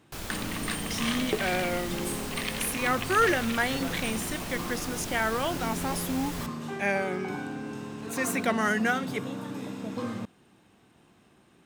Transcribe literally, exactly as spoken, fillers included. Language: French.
Puis euh, c'est un peu le même principe que Christmas Carol, dans le sens où euh, tu sais, c'est comme un homme qui est